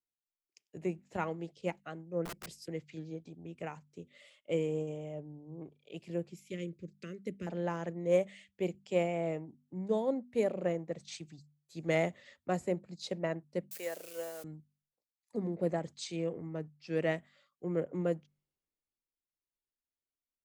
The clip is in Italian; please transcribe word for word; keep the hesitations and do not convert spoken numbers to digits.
Dei traumi che hanno le persone figlie di immigrati. Ehm, e credo che sia importante parlarne perché non per renderci vittime, ma semplicemente per comunque darci un maggiore un un mag